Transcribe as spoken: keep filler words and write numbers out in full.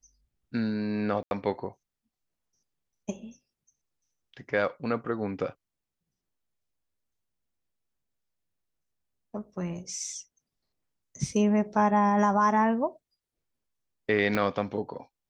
Mm, no, tampoco. Eh, Te queda una pregunta. pues sirve para lavar algo. Eh, no, tampoco.